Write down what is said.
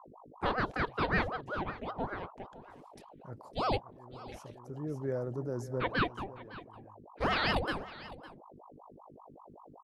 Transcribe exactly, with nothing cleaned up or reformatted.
Duruyor bu arada da ezber.